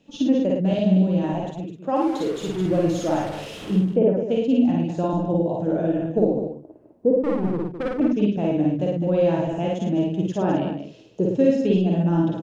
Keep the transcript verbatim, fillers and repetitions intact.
that May Moya had to be prompted to do what is right, instead of setting an example of her own accord. This is the second repayment that Moya has had to make to Tshwane, the first being an amount of